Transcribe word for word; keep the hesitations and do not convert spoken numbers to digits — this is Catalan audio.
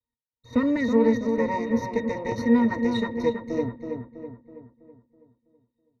Són mesures diferents que tendeixen al mateix objectiu.